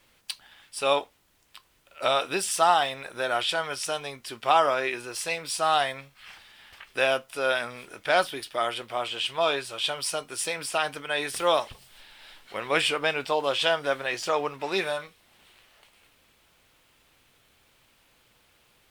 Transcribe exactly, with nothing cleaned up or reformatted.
So uh, this sign that Hashem is sending to Parai is the same sign that uh, in the past week's parasha, Parashat Shmois, Hashem sent the same sign to Bnei Yisrael. When Moshe Rabbeinu told Hashem that Bnei Yisrael wouldn't believe him,